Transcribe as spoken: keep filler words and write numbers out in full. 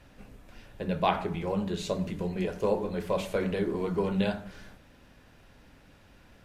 in the back of beyond, as some people may have thought when we first found out we were going there.